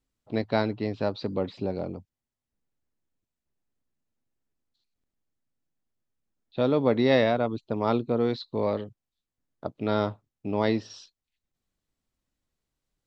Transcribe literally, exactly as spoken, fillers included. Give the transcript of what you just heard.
अपने कान के हिसाब से बड्स लगा लो। चलो बढ़िया यार, अब इस्तेमाल करो इसको और अपना नॉइस